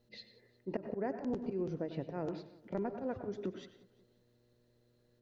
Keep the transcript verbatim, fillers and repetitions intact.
Decorat amb motius vegetals, remata la construcció.